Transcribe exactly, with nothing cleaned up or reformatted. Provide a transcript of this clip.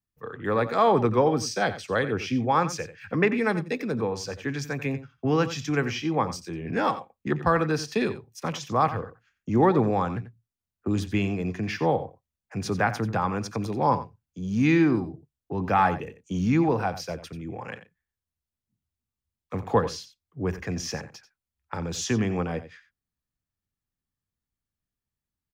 You're like, oh, the goal is sex, right? Or she wants it. Or maybe you're not even thinking the goal is sex. You're just thinking, well, let's just do whatever she wants to do. No, you're part of this too. It's not just about her. You're the one who's being in control. And so that's where dominance comes along. You will guide it. You will have sex when you want it. Of course, with consent. I'm assuming when I